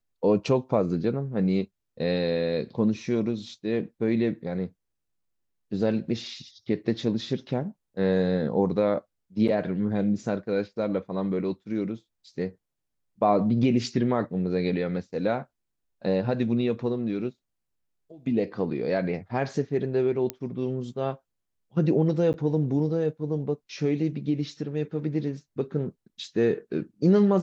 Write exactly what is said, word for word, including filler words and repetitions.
O çok fazla canım. Hani e, konuşuyoruz işte böyle yani özellikle şirkette çalışırken e, orada diğer mühendis arkadaşlarla falan böyle oturuyoruz. İşte ba- bir geliştirme aklımıza geliyor mesela. E, hadi bunu yapalım diyoruz. O bile kalıyor. Yani her seferinde böyle oturduğumuzda hadi onu da yapalım, bunu da yapalım. Bak şöyle bir geliştirme yapabiliriz. Bakın işte e, inanılmaz